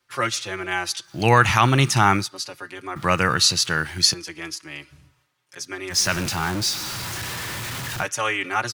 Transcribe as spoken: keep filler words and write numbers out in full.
approached him and asked, "Lord, how many times must I forgive my brother or sister who sins against me? As many as seven times? I tell you, not as